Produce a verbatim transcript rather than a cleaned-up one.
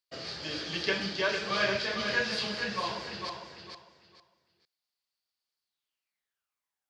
Les, les kamikazes, ouais, les kamikazes, ils sont faits par...